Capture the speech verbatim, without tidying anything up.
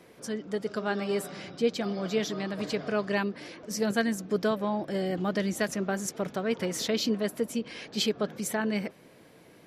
co dedykowane jest dzieciom, młodzieży, mianowicie program związany z budową, modernizacją bazy sportowej. To jest sześć inwestycji dzisiaj podpisanych.